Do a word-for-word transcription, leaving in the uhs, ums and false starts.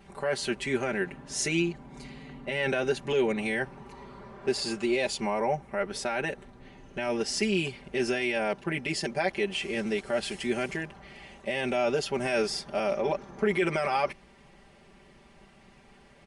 Chrysler two hundred C, and uh, this blue one here. This is the S model right beside it. Now the C is a uh, pretty decent package in the Chrysler two hundred, and uh, this one has uh, a pretty good amount of options.